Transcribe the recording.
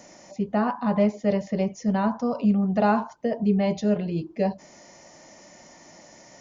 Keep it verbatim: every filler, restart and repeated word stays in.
ad essere selezionato in un draft di Major League.